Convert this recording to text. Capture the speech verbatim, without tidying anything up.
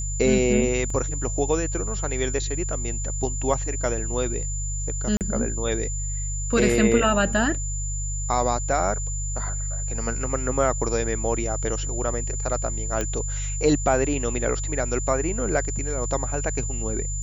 Ujú, Eh, por ejemplo, Juego de Tronos a nivel de serie también te puntúa cerca del nueve, cerca, cerca ujú. del nueve. Por ejemplo, Eh, Avatar. Avatar, ah, no, que no me, no me- no me acuerdo de memoria, pero seguramente estará también alto. El Padrino, mira, lo estoy mirando. El Padrino es la que tiene la nota más alta, que es un nueve.